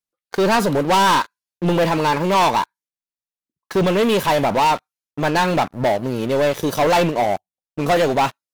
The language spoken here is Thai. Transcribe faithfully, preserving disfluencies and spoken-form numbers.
คือถ้าสมมติว่ามึงไปทำงานข้างนอกอ่ะคือมันไม่มีใครแบบว่ามานั่งแบบบอกมึงอย่างนี้เนี่ยเว้ยคือเขาไล่มึงออกมึงเข้าใจกูปะ